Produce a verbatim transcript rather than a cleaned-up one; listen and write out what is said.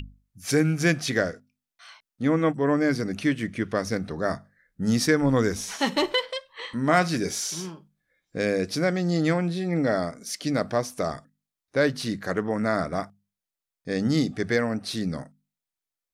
全然違う。日本のボロネーゼの きゅうじゅうきゅうパーセント が偽物です。マジです、うんえー。ちなみに日本人が好きなパスタ、だいいちいカルボナーラ、えー、にいペペロンチーノ、